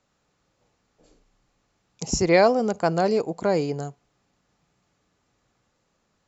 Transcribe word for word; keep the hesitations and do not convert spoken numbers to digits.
сериалы на канале украина